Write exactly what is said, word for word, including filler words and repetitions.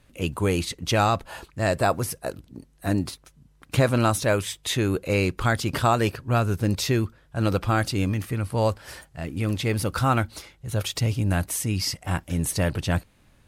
a great job. Uh, that was, uh, and Kevin lost out to a party colleague rather than to another party. I mean, Fianna Fáil, uh, young James O'Connor is after taking that seat uh, instead. But Jack.